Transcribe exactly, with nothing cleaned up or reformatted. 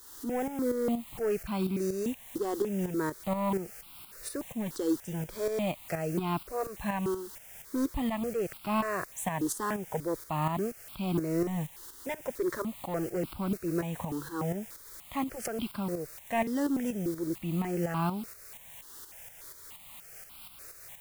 ม้วนมือโกยไผ่ลี้อย่าได้มีมาต้องสุขหัวใจจริงแท้กายญาพร้อมพำมีพลังเด็ดกล้าสารสร้างกบปานแทนเนื้อนั่นก็เป็นคำกรอวยพรปีใหม่ของเฮาท่านผู้ฟังที่เคารพการเริ่มลิ้นบุญปีใหม่แล้ว